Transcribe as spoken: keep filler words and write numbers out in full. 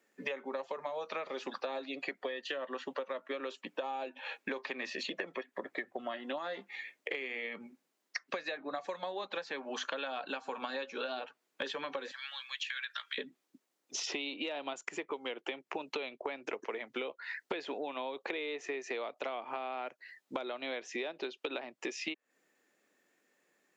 de alguna forma u otra resulta alguien que puede llevarlo súper rápido al hospital, lo que necesiten, pues porque como ahí no hay, eh, pues de alguna forma u otra se busca la, la forma de ayudar. Eso me parece muy, muy chévere también. Sí, y además que se convierte en punto de encuentro. Por ejemplo, pues uno crece, se va a trabajar, va a la universidad, entonces pues la gente sí